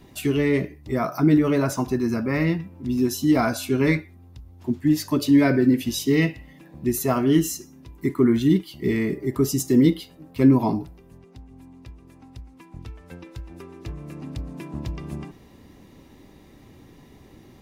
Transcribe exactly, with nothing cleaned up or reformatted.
assurer et à améliorer la santé des abeilles vise aussi à assurer qu'on puisse continuer à bénéficier des services écologiques et écosystémiques qu'elles nous rendent.